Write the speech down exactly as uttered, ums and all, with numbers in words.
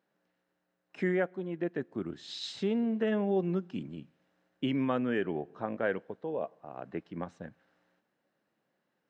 旧約に出てくる神殿を抜きにインマヌエルを考えることはできません。